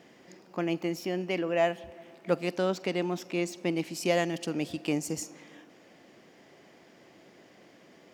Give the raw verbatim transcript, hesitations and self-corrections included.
con la intención de lograr lo que todos queremos, que es beneficiar a nuestros mexiquenses.